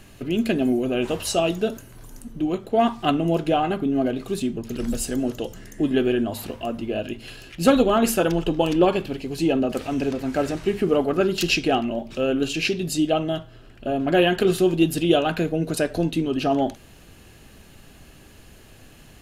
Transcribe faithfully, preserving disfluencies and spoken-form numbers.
Pink, andiamo a guardare topside. Due qua, hanno Morgana, quindi magari il Crucible potrebbe essere molto utile per il nostro A D carry. Di solito con Alistar è molto buono il Locket perché così andate, andrete a tankare sempre di più, però guardate i C C che hanno, eh, lo C C di Zilan, eh, magari anche lo Stove di Ezreal, anche comunque se è continuo, diciamo,